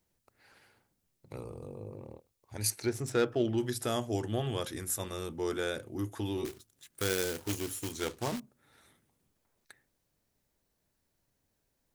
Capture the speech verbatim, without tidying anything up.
Ee, Hani stresin sebep olduğu bir tane hormon var insanı böyle uykulu ve huzursuz yapan.